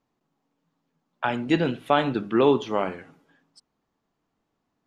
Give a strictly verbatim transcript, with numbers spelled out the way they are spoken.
I didn't find the blow-dryer.